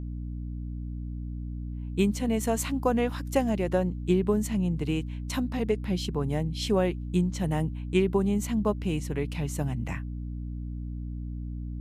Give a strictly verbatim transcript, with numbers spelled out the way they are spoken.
인천에서 상권을 확장하려던 일본 상인들이 천팔백팔십오 년 시월 인천항 일본인 상법회의소를 결성한다.